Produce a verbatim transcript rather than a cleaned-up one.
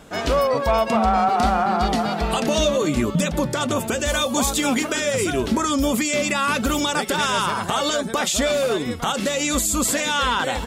Apoio: Deputado Federal Agostinho Ribeiro, Bruno Vieira Agro Maratá, Alan Paixão, Adeilson Seara,